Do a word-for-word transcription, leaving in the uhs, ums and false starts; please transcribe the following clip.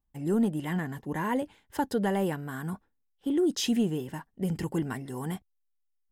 maglione di lana naturale fatto da lei a mano, e lui ci viveva dentro quel maglione.